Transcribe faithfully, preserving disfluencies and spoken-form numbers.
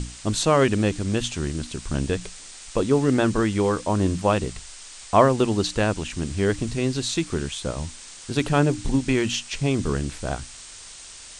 I'm sorry to make a mystery, Mister Prendick, but you'll remember you're uninvited. Our little establishment here contains a secret or so. There's a kind of Bluebeard's chamber, in fact.